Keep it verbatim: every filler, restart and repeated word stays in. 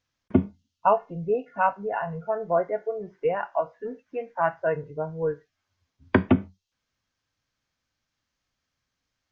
Auf dem Weg haben wir einen Konvoi der Bundeswehr aus fünfzehn Fahrzeugen überholt.